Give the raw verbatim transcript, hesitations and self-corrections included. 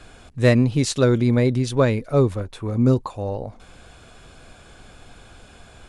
Then he slowly made his way over to a milk hall.